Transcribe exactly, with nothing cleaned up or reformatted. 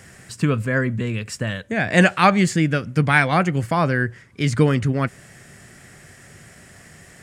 to a very big extent. Yeah, and obviously the, the biological father is going to want